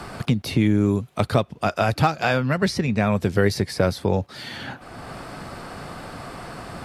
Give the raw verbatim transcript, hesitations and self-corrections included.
talking to a couple. I, I talk. I remember sitting down with a very successful